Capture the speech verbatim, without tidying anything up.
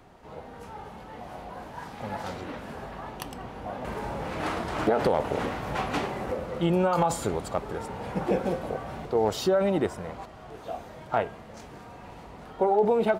こんな感じで。であとはこうインナーマッスルを使ってですねこうと仕上げにですね、はい、これオーブンひゃく